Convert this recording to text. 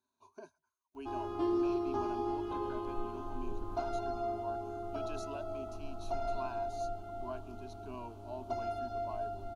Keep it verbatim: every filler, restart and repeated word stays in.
we don't. Maybe when I'm old and decrepit, you don't want me as your pastor anymore. You just let me teach a class where I can just go all the way through the Bible.